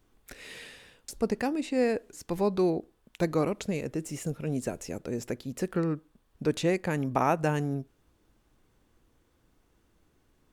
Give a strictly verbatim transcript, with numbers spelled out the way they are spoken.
Spotykamy się z powodu tegorocznej edycji Synchronizacja. To jest taki cykl dociekań, badań,